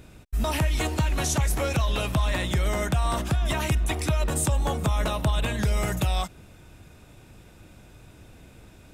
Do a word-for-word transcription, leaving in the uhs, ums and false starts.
Når helgen nærmer seg, spør alle hva jeg gjør da. Jeg hitter kløben som om hver dag var en lørdag.